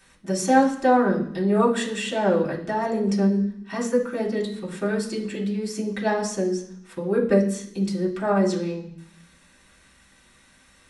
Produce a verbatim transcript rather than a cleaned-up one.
The South Durham and Yorkshire Show at Darlington has the credit for first introducing classes for Whippets into the prize ring.